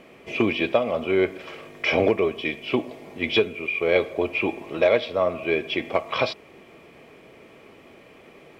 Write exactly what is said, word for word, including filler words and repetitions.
수지 당한주 중국도지 주 익전주 소의 고주 내가 지난주에 직파 카스